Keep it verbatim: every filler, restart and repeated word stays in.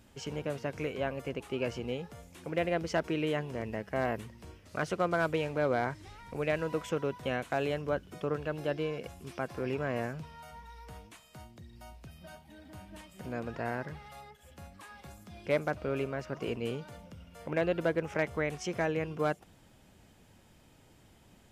Di sini kalian bisa klik yang titik tiga sini. Kemudian kalian bisa pilih yang gandakan. Masuk ke ambang-ambing yang bawah. Kemudian untuk sudutnya kalian buat turunkan menjadi empat puluh lima ya. Nah, bentar. Oke, empat puluh lima seperti ini. Kemudian untuk di bagian frekuensi kalian buat